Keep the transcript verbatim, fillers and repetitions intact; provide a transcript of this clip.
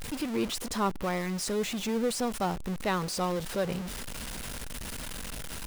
He could reach the top wire, and so she drew herself up and found solid footing.